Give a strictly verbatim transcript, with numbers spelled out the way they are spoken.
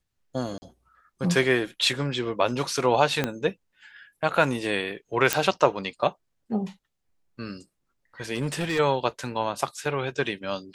어. 응. 되게 지금 집을 만족스러워 하시는데 약간 이제 오래 사셨다 보니까 어. 음. 그래서 인테리어 같은 거만 싹 새로 해드리면